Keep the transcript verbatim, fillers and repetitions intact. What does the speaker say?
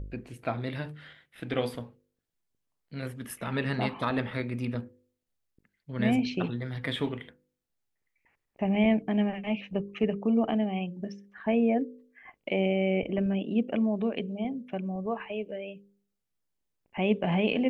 بتستعملها في دراسة، ناس بتستعملها إن هي صح. تتعلم حاجة جديدة، وناس ماشي. بتتعلمها كشغل. تمام، انا معاك في ده في ده كله، انا معاك، بس تخيل آه لما يبقى الموضوع ادمان، فالموضوع هيبقى ايه؟ هيبقى هيقلب